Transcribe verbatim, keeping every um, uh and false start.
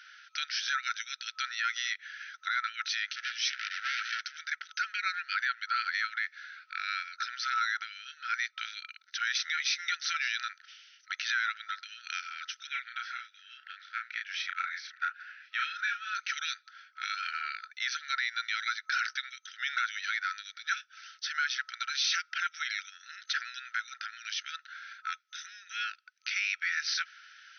어떤 주제를 가지고 어떤 이야기 그래 나올지 김현식 두 분들이 폭탄 발언을 많이 합니다. 예, 우리 아, 감사하게도 많이 또 저희 신경 신경 써주시는 기자 여러분들도 아, 주권을 문제사하고 함께해 주시기 바라겠습니다. 연애와 결혼 아, 이성 간에 있는 여러 가지 갈등과 고민 가지고 이야기 나누거든요. 참여하실 분들은 샵 팔구일공 장문 백 원 단문 오십 원 아, 콩과 케이비에스